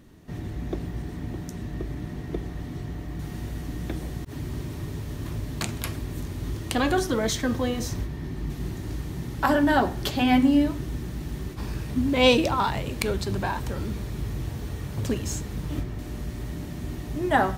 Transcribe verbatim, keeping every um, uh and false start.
Can I go to the restroom, please? I don't know. Can you? May I go to the bathroom? Please. No.